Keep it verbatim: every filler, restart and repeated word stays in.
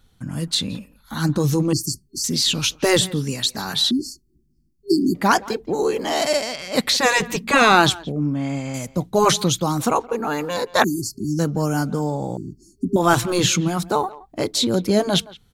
Έτσι, αν το δούμε στις, στις σωστές του διαστάσεις, είναι κάτι που είναι εξαιρετικά, ας πούμε, το κόστος του ανθρώπινο είναι τεράστιο. Δεν μπορούμε να το υποβαθμίσουμε αυτό, έτσι, ότι ένας